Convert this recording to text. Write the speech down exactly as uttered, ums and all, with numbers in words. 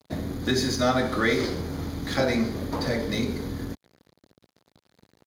This is not a great cutting technique.